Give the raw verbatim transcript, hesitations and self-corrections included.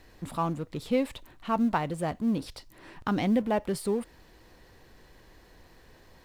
Frauen wirklich hilft, haben beide Seiten nicht. Am Ende bleibt es so,